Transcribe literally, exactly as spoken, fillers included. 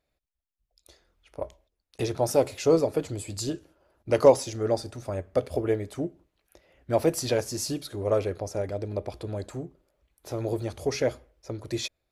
Je sais pas. Et j'ai pensé à quelque chose, en fait, je me suis dit, d'accord, si je me lance et tout, enfin, il n'y a pas de problème et tout. Mais en fait, si je reste ici, parce que voilà, j'avais pensé à garder mon appartement et tout, ça va me revenir trop cher. Ça va me coûter cher.